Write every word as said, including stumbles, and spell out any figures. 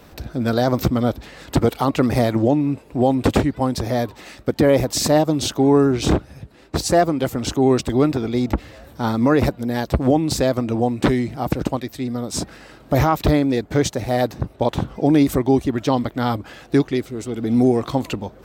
in the eleventh minute to put Antrim head one, one to two points ahead. But Derry had seven scores, seven different scores to go into the lead. Uh, Murray hit the net one seven to one two after twenty-three minutes. By half time they had pushed ahead, but only for goalkeeper John McNabb the Oak Leafers would have been more comfortable.